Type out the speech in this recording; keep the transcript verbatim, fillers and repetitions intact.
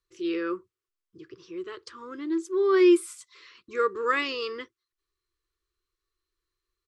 you. You can hear that tone in his voice. Your brain